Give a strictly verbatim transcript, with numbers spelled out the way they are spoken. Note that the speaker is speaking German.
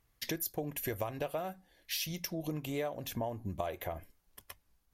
Stützpunkt für Wanderer, Skitourengeher und Mountainbiker.